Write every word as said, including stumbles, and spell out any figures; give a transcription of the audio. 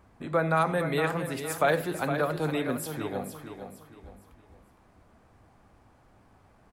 Übernahme mehren sich Zweifel an der Unternehmensführung.